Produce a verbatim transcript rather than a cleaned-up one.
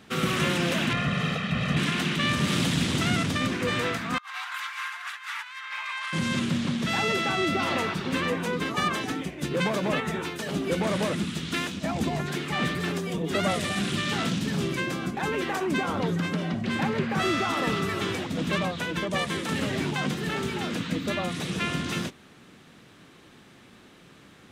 Bora, bora. Bora, bora. Você vai. Ela está ligada. Ela está ligada. Você vai, você vai. Você vai.